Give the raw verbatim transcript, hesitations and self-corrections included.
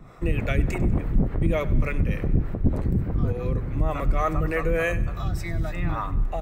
Tie तीन बीघा front है और माँ मकान बने हुए है।